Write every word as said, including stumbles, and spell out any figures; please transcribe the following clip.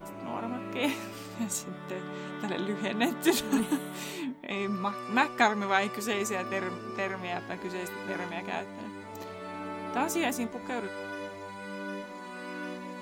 Nuoramäkeen. Ja sitten tälle lyhennettynä. Ei mäkkarmi vai kyseisiä ter- termiä tai kyseistä termiä käyttänyt. Tanssiaisiin pukeudut